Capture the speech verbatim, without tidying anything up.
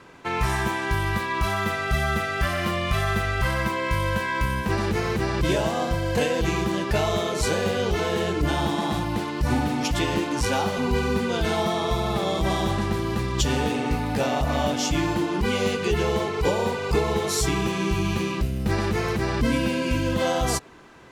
Jatelinka zelená, púštek zaumláva, čeká, až ju niekto pokosí.